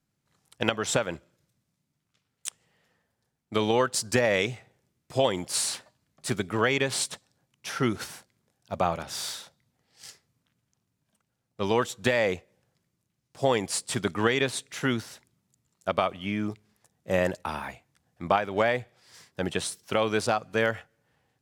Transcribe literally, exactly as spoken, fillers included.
And number seven, the Lord's Day points to the greatest truth about us. The Lord's Day points to the greatest truth about you and I. And by the way, let me just throw this out there.